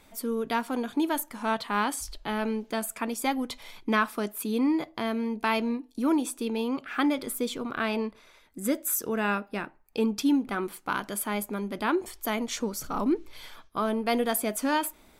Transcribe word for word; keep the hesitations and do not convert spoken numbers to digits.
du davon noch nie was gehört hast, ähm, das kann ich sehr gut nachvollziehen. Ähm, beim Yoni-Steaming handelt es sich um ein Sitz- oder ja, Intimdampfbad. Das heißt, man bedampft seinen Schoßraum. Und wenn du das jetzt hörst,